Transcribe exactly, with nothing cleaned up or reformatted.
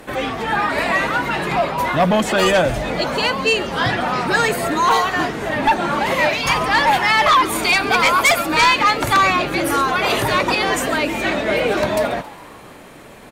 Y'all both say yes. It can't be really small. It doesn't matter if it's stamina. If it's this big, I'm sorry, I cannot. twenty seconds, like...